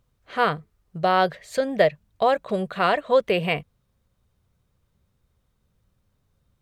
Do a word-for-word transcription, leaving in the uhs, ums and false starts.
हाँ, बाघ सुंदर और खूंखार होते हैं।